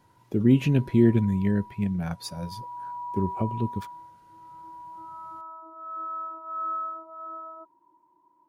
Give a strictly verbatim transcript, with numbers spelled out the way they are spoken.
The region appeared in the European maps as the Republic of